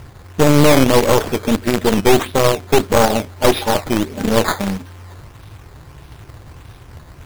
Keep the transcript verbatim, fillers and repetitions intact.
Young men may also compete in baseball, football, ice hockey, and wrestling.